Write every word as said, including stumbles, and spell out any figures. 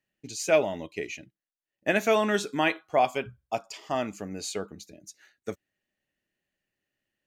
to sell on location. N F L owners might profit a ton from this circumstance. The